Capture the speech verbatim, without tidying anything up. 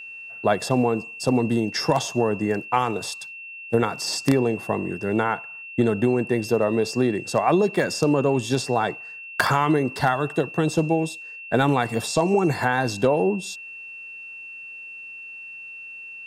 like someone someone being trustworthy and honest. They're not stealing from you. They're not, you know, doing things that are misleading. So I look at some of those just like common character principles, and I'm like, if someone has those,